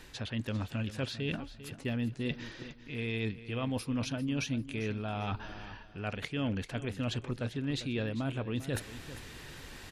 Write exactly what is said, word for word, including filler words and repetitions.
A internacionalizarse, efectivamente eh, llevamos unos años en que la, la región está creciendo las exportaciones y además la provincia